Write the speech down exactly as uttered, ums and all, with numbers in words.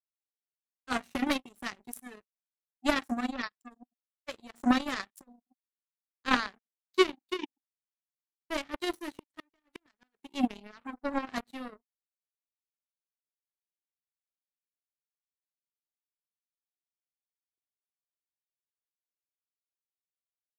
呃选美比赛，就是亚什么亚洲，对，亚什么亚洲啊，剧剧，对他就是去参加，就拿到了第一名，然后过后他就。